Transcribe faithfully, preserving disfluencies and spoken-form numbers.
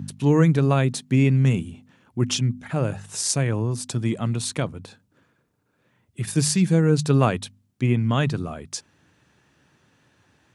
Exploring delight be in me, which impelleth sails to the undiscovered. If the seafarer's delight be in my delight,